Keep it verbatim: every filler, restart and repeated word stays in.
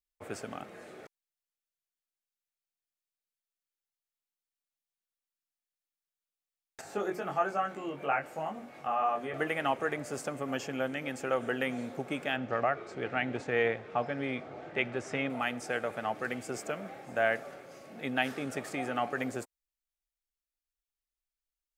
profesional. So it's a horizontal platform. Uh, we are building an operating system for machine learning. Instead of building cookie can products, we are trying to say, how can we take the same mindset of an operating system that in nineteen sixties an operating system